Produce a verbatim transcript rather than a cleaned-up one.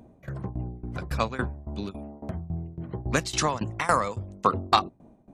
The color blue. Let's draw an arrow for up.